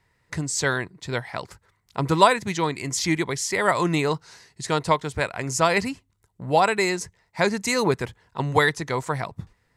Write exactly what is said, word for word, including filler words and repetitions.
concern to their health. I'm delighted to be joined in studio by Sarah O'Neill, who's going to talk to us about anxiety, what it is, how to deal with it, and where to go for help.